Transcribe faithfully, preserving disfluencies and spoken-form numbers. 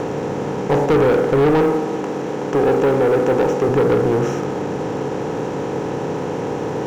After that, everyone to open the letterbox to get the news.